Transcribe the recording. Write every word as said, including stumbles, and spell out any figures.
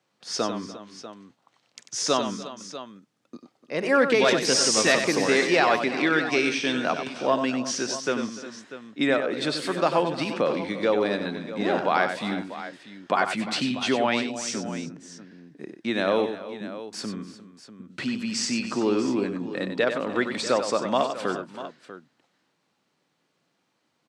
some some some some, some an irrigation like system secondary, of yeah, like an irrigation, a plumbing system. You know, just from the Home Depot, you could go in and you know buy a few buy a few T joints and you know some some P V C glue and and definitely rig yourself something up for